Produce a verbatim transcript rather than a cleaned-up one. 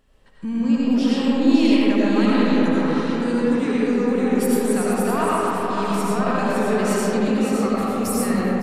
Мы уже имели к тому моменту категорию состав и взваривались с ними как вкусная